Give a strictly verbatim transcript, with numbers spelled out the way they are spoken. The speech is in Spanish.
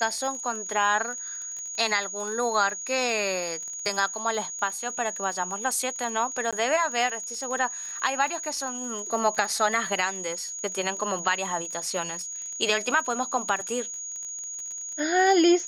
caso encontrar en algún lugar que tenga como el espacio para que vayamos los siete, ¿no? Pero debe haber, estoy segura. Hay varios que son como casonas grandes, que tienen como varias habitaciones. Y de última podemos compartir. Ah, listo.